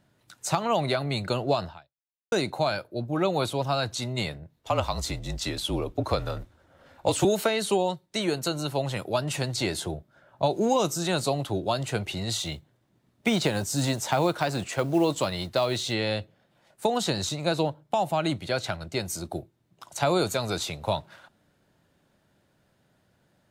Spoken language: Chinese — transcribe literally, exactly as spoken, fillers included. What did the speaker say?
长荣、阳明跟万海这一块，我不认为说它在今年它的行情已经结束了，不可能哦，除非说地缘政治风险完全解除哦，乌俄之间的冲突完全平息，避险的资金才会开始全部都转移到一些风险性应该说爆发力比较强的电子股，才会有这样子的情况。